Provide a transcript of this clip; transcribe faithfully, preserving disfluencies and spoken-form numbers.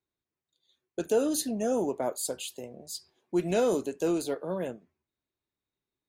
But those who know about such things would know that those are Urim.